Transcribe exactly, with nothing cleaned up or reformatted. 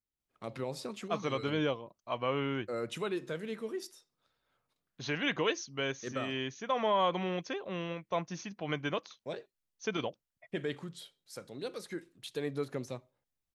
Un peu ancien, tu Ah, vois. c'est l'un des euh, meilleurs. Ah bah oui, oui, oui. euh, tu vois, les... t'as vu les choristes? J'ai vu les choristes, bah Eh ben, c'est c'est dans mon dans mon, tu sais, on t'as un petit site pour mettre des notes, ouais. c'est dedans. Eh ben écoute, ça tombe bien parce que, petite anecdote comme ça.